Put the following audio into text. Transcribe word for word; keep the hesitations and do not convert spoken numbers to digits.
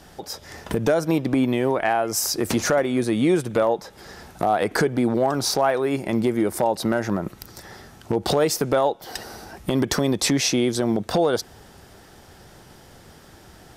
It does need to be new, as if you try to use a used belt, uh, it could be worn slightly and give you a false measurement. We'll place the belt in between the two sheaves and we'll pull it